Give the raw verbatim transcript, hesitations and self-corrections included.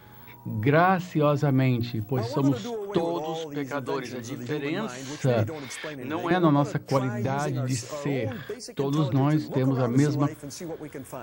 graciosamente, pois somos todos pecadores. A diferença não é na nossa qualidade de ser. Todos nós temos a mesma